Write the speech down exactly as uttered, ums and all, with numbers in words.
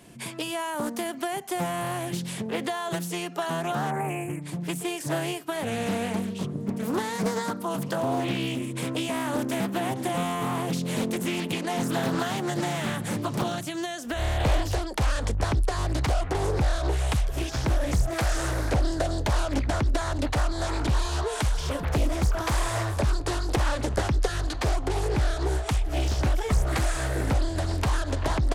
Я у тебе теж віддала всі паролі від всіх своїх мереж. Ти в мене на повторі, я у тебе теж. Ти тільки не зламай мене, бо потім не збереш. Там, там, там, там, де добре нам вічно весна. Там, там, там, там, там, де там нам дам, щоб ти не спав. Там, там, там, там, там, де добре нам вічно весна. Там, там, там, там,